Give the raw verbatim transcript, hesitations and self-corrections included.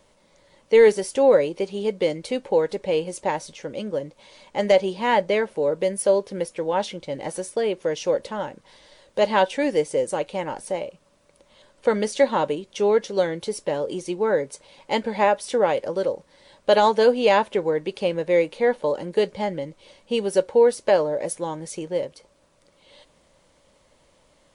There is a story that he had been too poor to pay his passage from England, and that he had, therefore, been sold to Mr. Washington as a slave for a short time; but how true this is I cannot say. From Mister Hobby George learned to spell easy words, and perhaps to write a little; but although he afterward became a very careful and good penman, he was a poor speller as long as he lived.